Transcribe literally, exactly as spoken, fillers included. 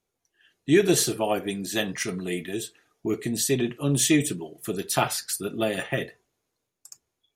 The other surviving Zentrum leaders were considered unsuitable for the tasks that lay ahead.